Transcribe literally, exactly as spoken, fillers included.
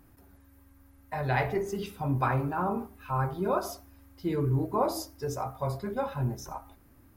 Er leitet sich vom Beinamen Hagios, Theologos des Apostel Johannes ab.